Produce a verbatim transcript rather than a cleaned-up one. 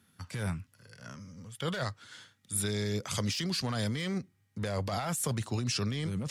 כן. אז אתה יודע, זה חמישים ושמונה ימים, ב-ארבעה עשר ביקורים שונים.